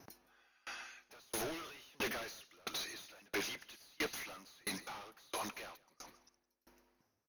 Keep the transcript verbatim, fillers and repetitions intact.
Das wohlriechende Geißblatt ist eine beliebte Zierpflanze in Parks und Gärten.